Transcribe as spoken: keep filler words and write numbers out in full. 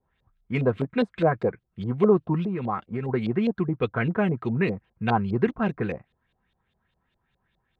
இந்த fitness tracker இவ்வளவு துல்லியமா என்னோட இதய துடிப்பை கண்காணிக்கும்னு நான் எதிர்பார்க்கல.